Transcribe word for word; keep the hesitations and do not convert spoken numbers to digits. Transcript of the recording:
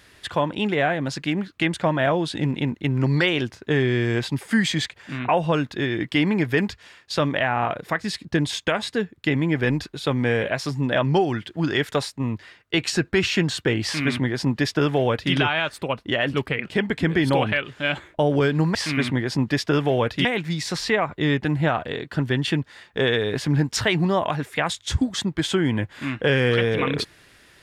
Gamescom egentlig er. Jamen, altså Games, Gamescom er jo en, en, en normalt øh, sådan fysisk mm. afholdt øh, gaming-event, som er faktisk den største gaming-event, som øh, altså sådan er målt ud efter sådan exhibition space, mm. hvis man kan sådan det sted, hvor at hele... De leger et stort ja, lokalt. Kæmpe, kæmpe enormt. Hal, ja. Og øh, normalt, mm. hvis man kan sådan det sted, hvor at normalvis så ser øh, den her øh, convention øh, simpelthen tre hundrede og halvfjerds tusind besøgende. Mm. Øh,